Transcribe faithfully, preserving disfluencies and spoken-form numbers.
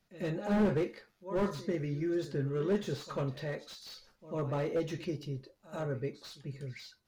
In Arabic, words may be used in religious contexts or by educated Arabic speakers.